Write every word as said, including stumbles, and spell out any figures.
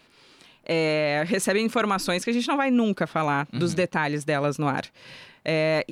é, recebem informações que a gente não vai nunca falar uhum. dos detalhes delas no ar. É,